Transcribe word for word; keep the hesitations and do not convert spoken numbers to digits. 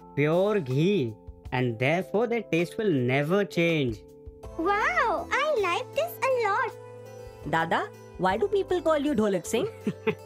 pure ghee, and therefore their taste will never change. Wow, I like this a lot. Dada, why do people call you Dholak Singh?